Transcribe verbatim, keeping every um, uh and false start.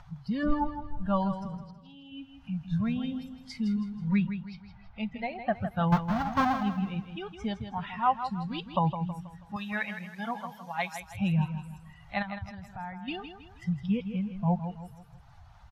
Do goes to achieve and dreams to reach. In today's episode, I'm going to give you a few tips on how to refocus when you're in the middle of life's chaos. And I hope to inspire you to get in focus.